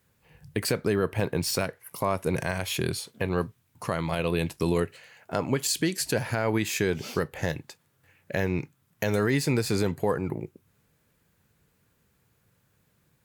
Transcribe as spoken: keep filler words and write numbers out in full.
except they repent in sackcloth and ashes and re- cry mightily unto the Lord, um, which speaks to how we should repent. And and the reason this is important